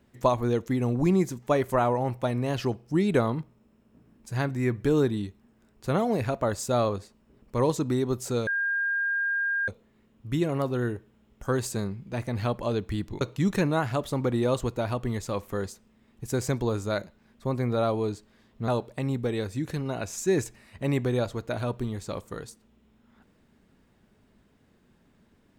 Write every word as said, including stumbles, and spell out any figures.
fought for their freedom. We need to fight for our own financial freedom to have the ability to not only help ourselves, but also be able to be another person that can help other people. Look, you cannot help somebody else without helping yourself first. It's as simple as that. It's one thing that I was, you know, help anybody else. You cannot assist anybody else without helping yourself first.